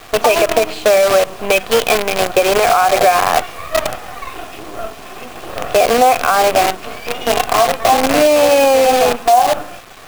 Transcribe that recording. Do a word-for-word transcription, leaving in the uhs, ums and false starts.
We take a picture with Mickey and Minnie getting their autograph. Getting their autograph. Yay!